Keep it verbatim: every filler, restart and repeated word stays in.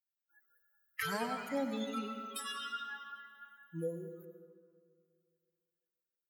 肩にも